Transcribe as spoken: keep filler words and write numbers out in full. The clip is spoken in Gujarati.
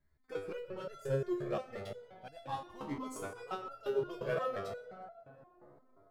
કસરત મને સંતુલન આપે અને આખો દિવસ સકારાત્મક અનુભવ કરાવે.